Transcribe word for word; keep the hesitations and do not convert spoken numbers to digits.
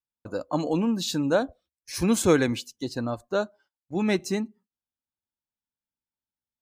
Ama onun dışında şunu söylemiştik geçen hafta. Bu metin